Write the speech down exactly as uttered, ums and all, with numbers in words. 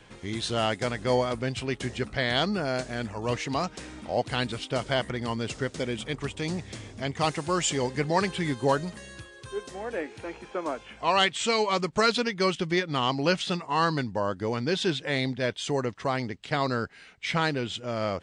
He's uh, going to go eventually to Japan uh, and Hiroshima. All kinds of stuff happening on this trip that is interesting and controversial. Good morning to you, Gordon. Good morning. Thank you so much. All right, so uh, the president goes to Vietnam, lifts an arm embargo, and this is aimed at sort of trying to counter China's uh,